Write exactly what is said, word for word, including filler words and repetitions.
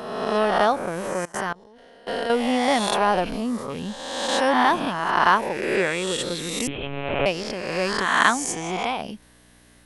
Well, Sam, though he limped rather painfully, showed nothing of apple fury, which was reducing the rate at the rate of ounces a day.